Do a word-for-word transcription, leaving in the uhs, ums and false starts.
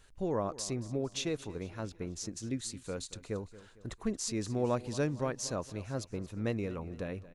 Poor Art seems more cheerful than he has been since Lucy first took ill, and Quincy is more like his own bright self than he has been for many a long day.